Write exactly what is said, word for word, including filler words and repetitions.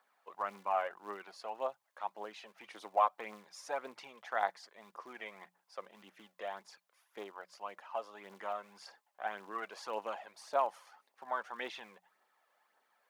run by Rui da Silva. The compilation features a whopping seventeen tracks, including some indie feed dance favorites like Husley and Guns and Rui da Silva himself. For more information,